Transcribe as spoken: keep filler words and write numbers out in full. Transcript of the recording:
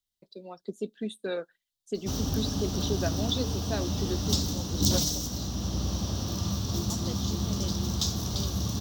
Exactement. Est-ce que c'est plus, heu, c'est du coup plus quelque chose à manger, c'est ça? Ou tu le fais sous forme de boisson? En fait, je fais les deux.